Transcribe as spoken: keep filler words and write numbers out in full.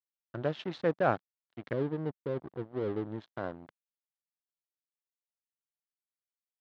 And as she said that, she gave him the thread of wool in his hand.